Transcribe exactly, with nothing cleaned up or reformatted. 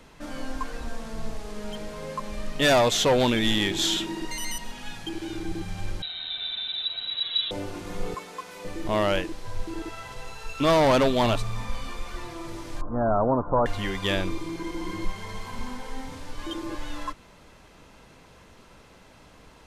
Yeah, I'll sell one of these. Alright. No, I don't want to... Yeah, I want to talk to you again.